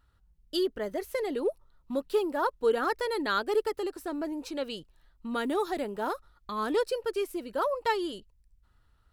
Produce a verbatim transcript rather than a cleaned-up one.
ఈ ప్రదర్శనలు, ముఖ్యంగా పురాతన నాగరికతలకు సంబంధించినవి, మనోహరంగా, ఆలోచింపజేసేవిగా ఉంటాయి.